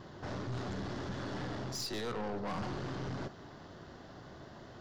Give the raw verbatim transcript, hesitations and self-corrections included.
серова